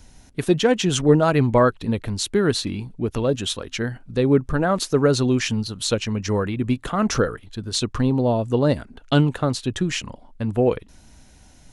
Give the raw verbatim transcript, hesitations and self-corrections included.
If the judges were not embarked in a conspiracy with the legislature, they would pronounce the resolutions of such a majority to be contrary to the supreme law of the land, unconstitutional, and void.